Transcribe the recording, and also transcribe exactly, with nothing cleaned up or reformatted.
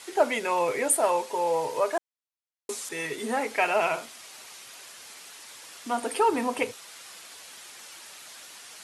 旅の良さをこう分かっていないから、まあ、あと興味も結構